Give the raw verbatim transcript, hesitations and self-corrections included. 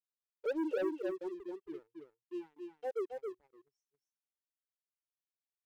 everybody, everybody, everybody, everybody, everybody,